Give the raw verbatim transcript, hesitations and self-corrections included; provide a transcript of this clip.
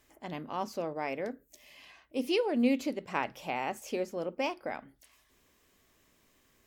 and I'm also a writer. If you are new to the podcast, here's a little background.